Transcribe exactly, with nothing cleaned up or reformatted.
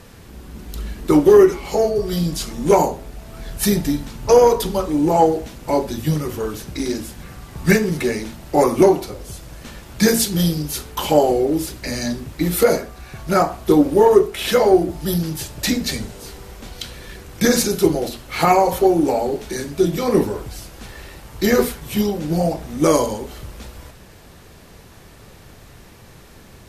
The word whole means law. See, the ultimate law of the universe is Renge or Lotus. This means cause and effect. Now, the word Kyo means teachings. This is the most powerful law in the universe. If you want love,